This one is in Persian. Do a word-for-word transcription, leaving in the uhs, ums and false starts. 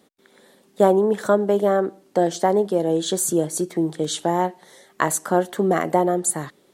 یعنی میخوام بگم داشتن گرایش سیاسی تو این کشور از کار تو معدنم سخت.